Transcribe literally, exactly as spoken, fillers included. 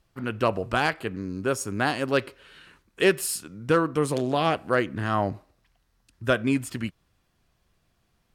to double back and this and that. And like, it's there. There's a lot right now that needs to be